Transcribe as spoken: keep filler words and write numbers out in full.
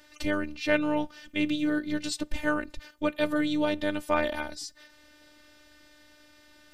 care in general. Maybe you're you're just a parent, whatever you identify as.